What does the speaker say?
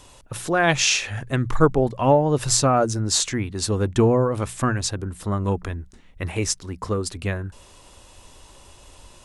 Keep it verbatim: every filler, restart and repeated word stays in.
A flash empurpled all the facades in the street as though the door of a furnace had been flung open and hastily closed again.